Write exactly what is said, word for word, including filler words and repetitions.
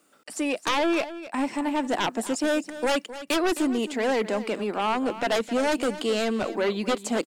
See, I I kind of have the opposite take. Like, it was a neat trailer, don't get me wrong, but I feel like a game where you get to